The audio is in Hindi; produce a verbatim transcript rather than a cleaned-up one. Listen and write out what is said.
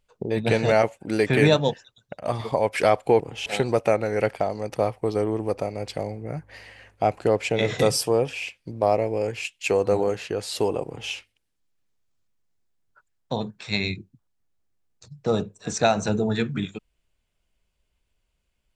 लेकिन मैं आप फिर भी लेकिन आप ऑप्शन दीजिए। ऑप्शन आपको हाँ। ऑप्शन बताना मेरा काम है, तो आपको ज़रूर बताना चाहूँगा। आपके ऑप्शन है ओके। दस वर्ष, बारह वर्ष, चौदह हाँ। वर्ष या सोलह वर्ष। ओके, तो इसका आंसर तो मुझे बिल्कुल